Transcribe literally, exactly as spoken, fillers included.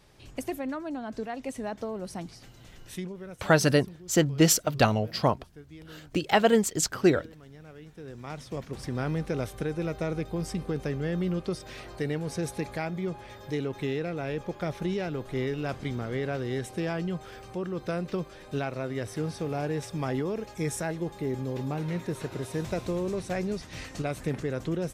President said this of Donald Trump. The evidence is clear. De marzo, aproximadamente a las tres de la tarde con cincuenta y nueve minutos, tenemos este cambio de lo que era la época fría a lo que es la primavera de este año. Por lo tanto, la radiación solar es mayor, es algo que normalmente se presenta todos los años. Las temperaturas